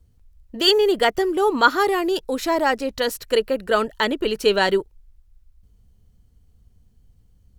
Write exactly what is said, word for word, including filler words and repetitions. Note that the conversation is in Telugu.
దీనిని గతంలో మహారాణి ఉషారాజే ట్రస్ట్ క్రికెట్ గ్రౌండ్ అని పిలిచేవారు.